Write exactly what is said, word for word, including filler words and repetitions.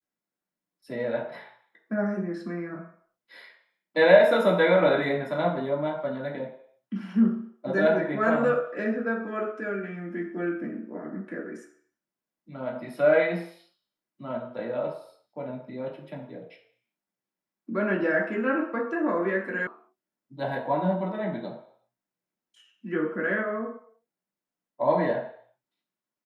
Sí, era. Ay, Dios mío. Era eso, Santiago Rodríguez, que son los apellidos más españoles que hay. No sabes de ¿Desde ping-pong. cuándo es deporte olímpico el ping-pong? ¿Qué dice? noventa y seis, noventa y dos, cuarenta y ocho, ochenta y ocho. Bueno, ya aquí la respuesta es obvia, creo. ¿Desde cuándo es deporte olímpico? Yo creo. Obvia.